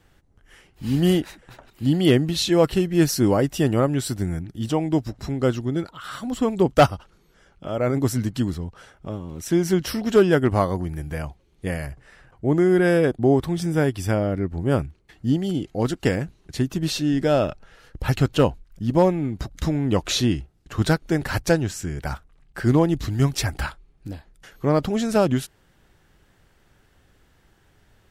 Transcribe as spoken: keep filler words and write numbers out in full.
이미 이미 엠비씨와 케이비에스, 와이티엔, 연합뉴스 등은 이 정도 부품 가지고는 아무 소용도 없다라는 것을 느끼고서 어, 슬슬 출구 전략을 봐가고 있는데요. 예, 오늘의 모 통신사의 기사를 보면 이미 어저께 제이티비씨가 밝혔죠. 이번 북풍 역시 조작된 가짜 뉴스다. 근원이 분명치 않다. 네. 그러나 통신사 뉴스